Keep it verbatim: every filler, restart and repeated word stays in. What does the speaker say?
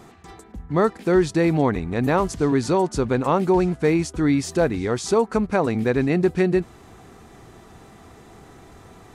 Merck Thursday morning announced the results of an ongoing phase three study are so compelling that an independent